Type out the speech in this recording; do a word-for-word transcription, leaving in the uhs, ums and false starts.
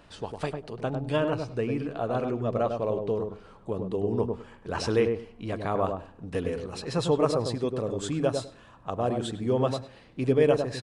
su afecto, dan ganas de ir a darle un abrazo al autor cuando uno las lee y acaba de leerlas. Esas obras han sido traducidas a varios idiomas y de veras es